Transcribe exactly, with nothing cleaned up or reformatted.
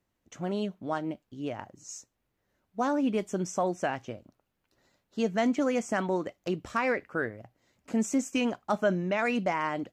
twenty-one years. While he did some soul-searching, he eventually assembled a pirate crew consisting of a merry band